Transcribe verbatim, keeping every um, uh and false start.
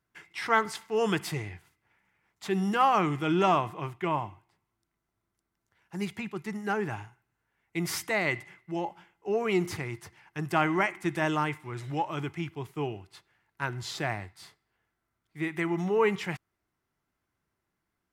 transformative to know the love of God. And these people didn't know that. Instead, what oriented and directed their life was what other people thought and said. They were more interested